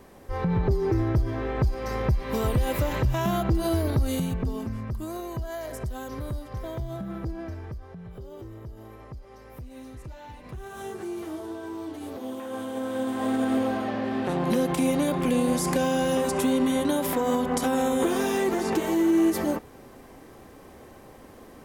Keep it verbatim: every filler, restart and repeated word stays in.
Whatever happened, we both grew as time moved on. Oh, feels like I'm the only one. Looking at blue skies, dreaming of old times.